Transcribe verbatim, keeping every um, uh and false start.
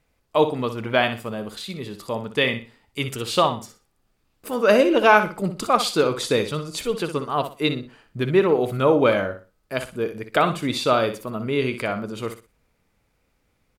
Ook omdat we er weinig van hebben gezien, is het gewoon meteen interessant. Ik vond het hele rare contrasten ook steeds. Want het speelt zich dan af in the middle of nowhere. Echt de, de countryside van Amerika. Met een soort